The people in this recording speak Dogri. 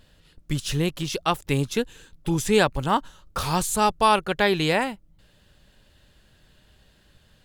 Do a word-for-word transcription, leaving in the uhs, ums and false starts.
पिछले किश हफ्तें च तुसें अपना खासा भार घटाई लेआ ऐ!